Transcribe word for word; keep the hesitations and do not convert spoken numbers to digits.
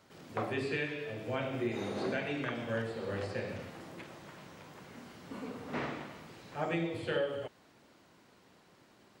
the visit of one day of standing members of our Senate. Having observed